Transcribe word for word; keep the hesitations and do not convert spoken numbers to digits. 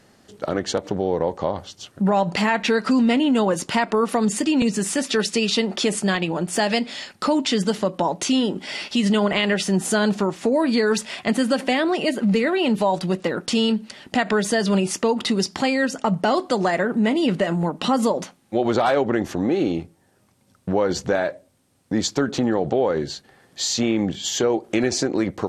Unacceptable at all costs. Rob Patrick, who many know as Pepper from City News' sister station Kiss ninety-one point seven, coaches the football team. He's known Anderson's son for four years and says the family is very involved with their team. Pepper says when he spoke to his players about the letter, many of them were puzzled. What was eye-opening for me was that these thirteen-year-old boys seemed so innocently